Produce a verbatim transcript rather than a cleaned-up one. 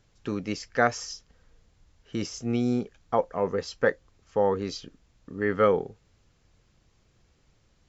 to discuss his knee out of respect for his rival